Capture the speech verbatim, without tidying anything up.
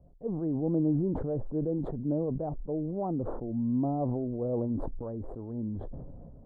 Every woman is interested and should know about the wonderful Marvel Whirling Spray Syringe.